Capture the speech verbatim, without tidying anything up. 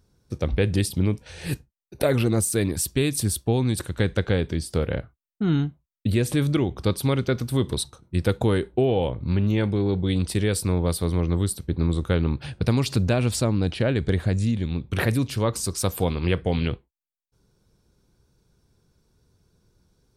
там пять-десять минут также на сцене спеть, исполнить, какая-то такая-то история. Mm. Если вдруг кто-то смотрит этот выпуск и такой: о, мне было бы интересно у вас, возможно, выступить на музыкальном... Потому что даже в самом начале приходили, приходил чувак с саксофоном, я помню.